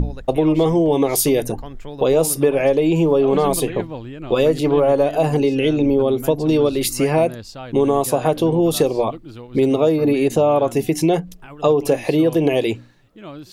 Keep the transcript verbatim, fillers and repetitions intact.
ظلمه ومعصيته ويصبر عليه ويناصحه، ويجب على أهل العلم والفضل والاجتهاد مناصحته سرا من غير إثارة فتنة أو تحريض عليه.